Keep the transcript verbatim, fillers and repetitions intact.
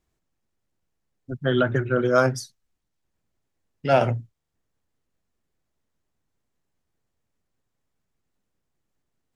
Ok, la que en realidad es. Claro.